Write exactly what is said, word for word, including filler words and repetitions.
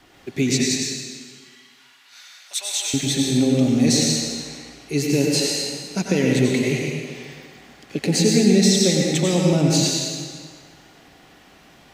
the pieces. What's also interesting to note on this is that that bearing is okay, but considering this spent twelve months